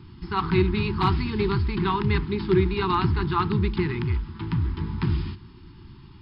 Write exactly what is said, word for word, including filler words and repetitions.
खेलवी गाजी university ground में अपनी सुरीली आवाज का जादू बिखेरेंगे।